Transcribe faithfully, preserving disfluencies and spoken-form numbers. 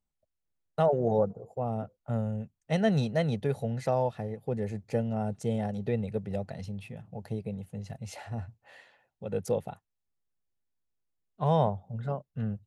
那我的话，嗯，哎，那你那你对红烧还或者是蒸啊煎呀、你对哪个比较感兴趣啊？我可以跟你分享一下我的做法。哦，红烧，嗯。